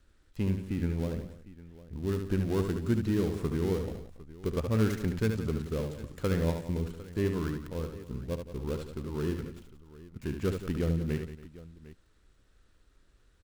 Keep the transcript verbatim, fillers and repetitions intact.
fifteen feet in length. It would have been worth a good deal for the oil, but the hunters contented themselves with cutting off the most savory parts and left the rest to the ravens, which had just begun to make